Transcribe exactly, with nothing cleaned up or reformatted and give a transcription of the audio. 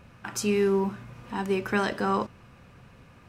to have the acrylic go